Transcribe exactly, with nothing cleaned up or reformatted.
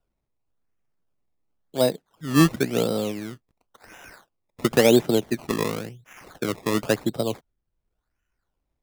Ouais, lui, c'est le... Faut faire aller sur Netflix, c'est le... c'est le principal, en fait.